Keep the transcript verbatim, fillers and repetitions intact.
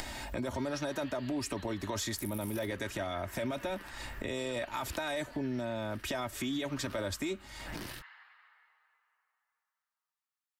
ενδεχομένως να ήταν ταμπού στο πολιτικό σύστημα να μιλάει για τέτοια θέματα. Ε, αυτά έχουν πια φύγει, έχουν ξεπεραστεί.